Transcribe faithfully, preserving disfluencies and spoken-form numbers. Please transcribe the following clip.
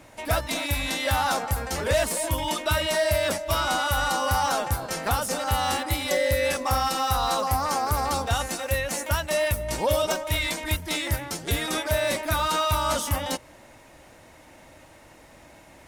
Kadija presuda je pala, kazna nije mala. Da prestanem hodati piti ili me kažu